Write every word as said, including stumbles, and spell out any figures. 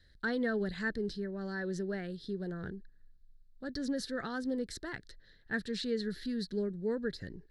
I know what happened here while I was away," he went on. "What does Mister Osmond expect, after she has refused Lord Warburton?"